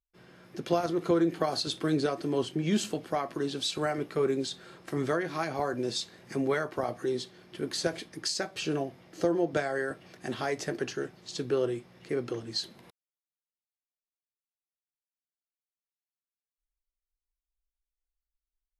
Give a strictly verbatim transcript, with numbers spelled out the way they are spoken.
The plasma coating process brings out the most useful properties of ceramic coatings from very high hardness and wear properties to excep exceptional thermal barrier and high temperature stability capabilities.